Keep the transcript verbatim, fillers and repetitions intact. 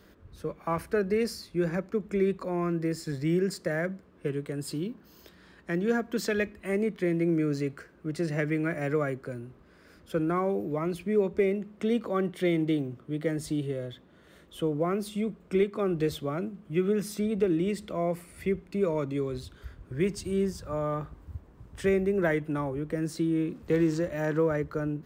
So after this, you have to click on this Reels tab. Here you can see, and you have to select any trending music which is having an arrow icon. So now once we open, click on trending, we can see here. So once you click on this one, you will see the list of fifty audios which is uh, trending right now. You can see there is an arrow icon